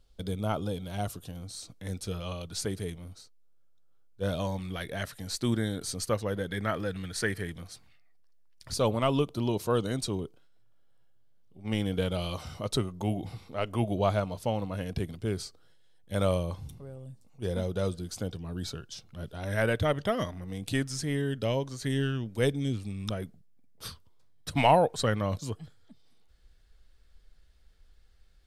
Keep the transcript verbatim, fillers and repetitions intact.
and they're not letting the Africans into uh, the safe havens. That um like African students and stuff like that, they're not letting them in the safe havens. So when I looked a little further into it, meaning that uh I took a Google, I Googled while I had my phone in my hand taking a piss, and uh really yeah that that was the extent of my research. I, I had that type of time. I mean, kids is here, dogs is here, wedding is like tomorrow. So no. So,